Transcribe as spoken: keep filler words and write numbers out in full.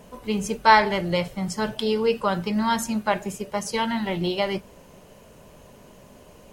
principal del Defensor Kiwi continúa sin participación en la Liga de Chile.